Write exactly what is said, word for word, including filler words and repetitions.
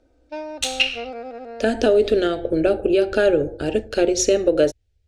Taata waitu naakunda kurya karo arikukarisa emboga.